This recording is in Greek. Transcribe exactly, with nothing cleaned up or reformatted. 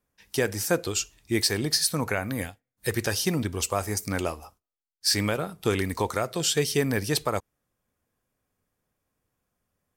Και αντιθέτως, οι εξελίξεις στην Ουκρανία επιταχύνουν την προσπάθεια στην Ελλάδα. Σήμερα, το ελληνικό κράτος έχει ενεργές παραγωγές